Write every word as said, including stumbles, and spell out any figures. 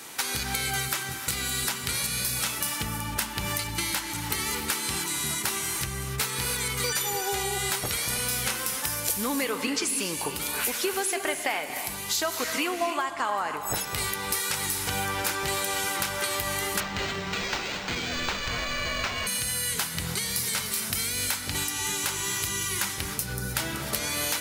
Número vinte e cinco. O que você prefere? Choco Trio ou Laca Oreo?